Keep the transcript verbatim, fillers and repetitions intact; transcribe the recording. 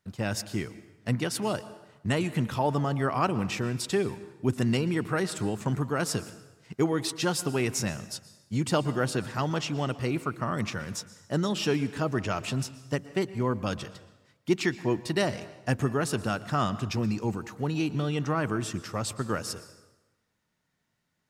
Podcast Q. And guess what? Now you can call them on your auto insurance too with the Name Your Price tool from Progressive. It works just the way it sounds. You tell Progressive how much you want to pay for car insurance, and they'll show you coverage options that fit your budget. Get your quote today at Progressive dot com to join the over twenty-eight million drivers who trust Progressive.